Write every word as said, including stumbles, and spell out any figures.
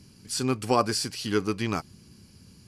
se na dvadeset hiljada dinara.